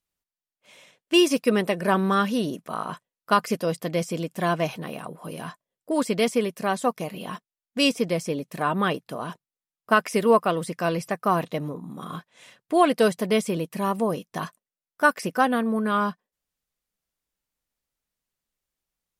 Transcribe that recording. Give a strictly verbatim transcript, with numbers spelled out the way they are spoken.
viisikymmentä grammaa hiivaa, kaksitoista desilitraa vehnäjauhoja, kuusi desilitraa sokeria, viisi desilitraa maitoa, kaksi ruokalusikallista kaardemummaa, puolitoista desilitraa voita, kaksi kananmunaa,